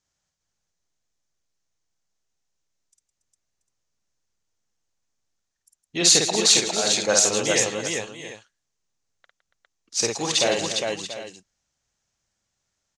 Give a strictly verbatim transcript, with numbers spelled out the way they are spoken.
E você curte a de gastronomia? Você curte a de